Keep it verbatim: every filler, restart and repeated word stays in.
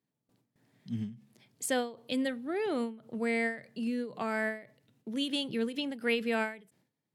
Mm-hmm. So in the room where you are leaving, you're leaving the graveyard,